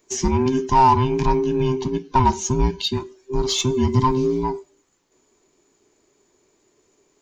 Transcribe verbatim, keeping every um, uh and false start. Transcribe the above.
Sono militare ingrandimento di Palazzo Vecchio verso via Gradino.